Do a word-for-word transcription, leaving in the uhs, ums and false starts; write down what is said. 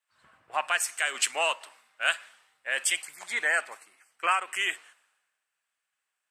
O rapaz que caiu de moto, né? É, tinha que vir direto aqui. Claro que